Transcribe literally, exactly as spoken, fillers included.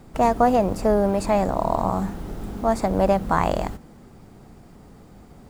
แกก็เห็นชื่อไม่ใช่หรอว่าฉันไม่ได้ไปอ่ะ